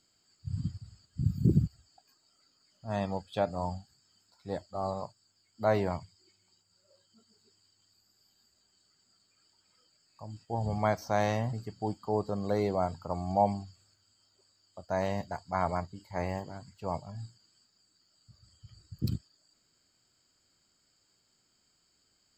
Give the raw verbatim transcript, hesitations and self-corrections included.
này một trận nó liệt đó đây vào công pua một mét xe chỉ pui cô tuần lê bàn cầm mông và tay đặt bà bàn pí khay bạn chọn ấy